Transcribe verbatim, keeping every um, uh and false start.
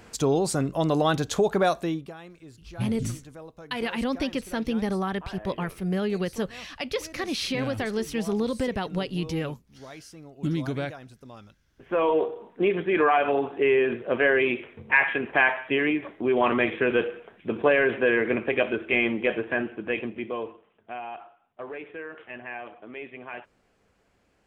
Stalls, and on the line to talk about the game is James, and it's, developer. I, I don't think it's something James. that a lot of people are familiar with. So I just kind of share yeah. with our listeners a little bit about what you do. Let me go back. Games at the moment. So Need for Speed Rivals is a very action-packed series. We want to make sure that the players that are going to pick up this game get the sense that they can be both uh, a racer and have amazing high